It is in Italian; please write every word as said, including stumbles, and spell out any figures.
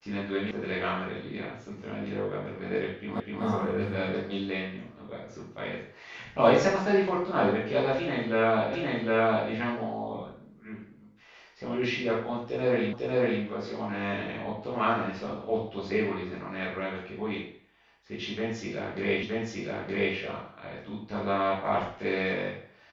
ne due mila telecamere lì a San Antonio di Rocca per vedere il primo, il primo sole del, del millennio sul paese. No, e siamo stati fortunati perché alla fine il, alla fine il diciamo, siamo riusciti a contenere l'invasione ottomana, sono otto secoli se non erro, perché poi se ci pensi la Grecia, pensi la Grecia eh, tutta la parte